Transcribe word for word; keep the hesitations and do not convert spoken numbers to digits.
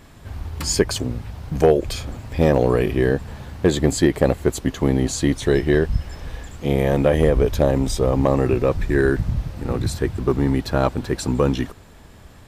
six volt panel right here. As you can see, it kind of fits between these seats right here, and I have at times uh, mounted it up here, you know, just take the Bimini top and take some bungee